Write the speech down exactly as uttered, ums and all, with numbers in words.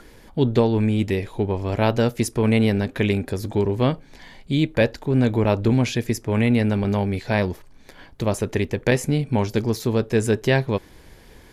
Отдолу ми иде хубава рада в изпълнение на Калинка Сгурова и Петко на гора Думаше в изпълнение на Манол Михайлов. Това са трите песни, може да гласувате за тях в